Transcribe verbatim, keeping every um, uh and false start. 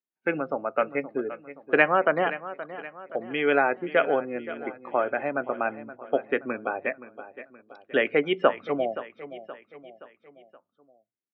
ซึ่งมันส่งมาตอนเที่ยงคืนแสดงว่าตอนเนี้ยผมมีเวลาที่จะโอนเงินบิตคอยน์ไปให้มันประมาณ หกเจ็ด หมื่นบาทเนี่ยเหลือแค่ยี่สิบสองชั่วโมง